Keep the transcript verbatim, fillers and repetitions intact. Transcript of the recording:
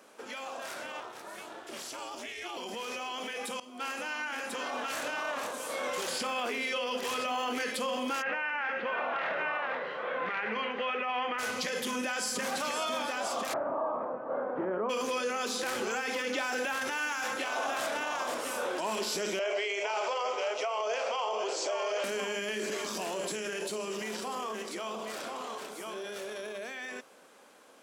شاهی و غلام تو منم، تو منم، تو شاهی و غلام تو منم، تو منم، من اون غلامم که تو دست تو دست گرو گذاشتم رگ گردنم گردنم عاشق بینوان یا امام حسین خاطر تو میخوام یا